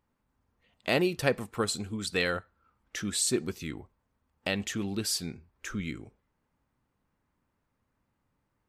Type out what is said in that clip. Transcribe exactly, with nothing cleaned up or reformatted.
Any type of person who's there to sit with you and to listen to you.